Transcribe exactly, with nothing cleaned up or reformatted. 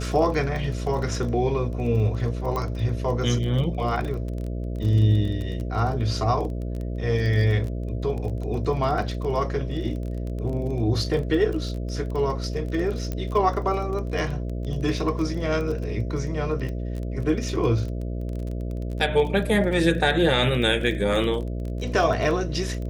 refoga, né? Refoga a cebola com... Refoga, refoga a uhum. cebola com alho e alho, sal. É, o, to, o tomate, coloca ali o, os temperos. Você coloca os temperos e coloca a banana da terra. E deixa ela cozinhando, cozinhando ali. Fica delicioso. É bom pra quem é vegetariano, né? Vegano. Então, ela disse